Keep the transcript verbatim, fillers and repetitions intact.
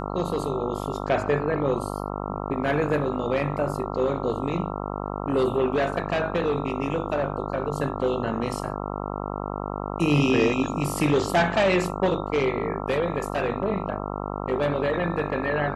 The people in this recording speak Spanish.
o sus, sus cassettes de los finales de los noventas y todo el dos mil, los volvió a sacar pero en vinilo para tocarlos en toda una mesa. Y, sí. y si los saca es porque deben de estar en venta, que bueno, deben de tener